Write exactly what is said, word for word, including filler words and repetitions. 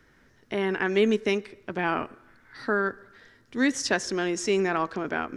And it made me think about her, Ruth's testimony, seeing that all come about.